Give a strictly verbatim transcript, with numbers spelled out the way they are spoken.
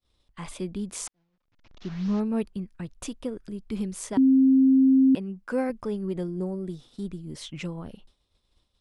As he did so, he murmured inarticulately to himself and gurgling with a lonely, hideous joy.